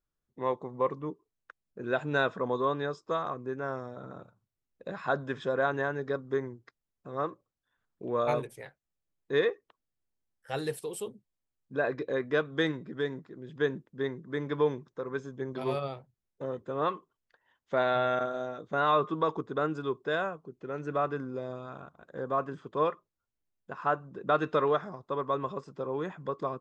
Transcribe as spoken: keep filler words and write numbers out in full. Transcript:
موقف برضو، اللي احنا في رمضان يا اسطى عندنا حد في شارعنا يعني جاب بنج. تمام. و خلف يعني؟ ايه؟ خلف تقصد؟ لا، ج- جاب بنج بنج مش بنت، بنج بنج بونج، ترابيزه بنج بونج. اه. اه تمام. ف... فانا على طول بقى كنت بنزل وبتاع، كنت بنزل بعد ال... بعد الفطار لحد بعد التراويح، يعتبر بعد ما خلصت التراويح بطلع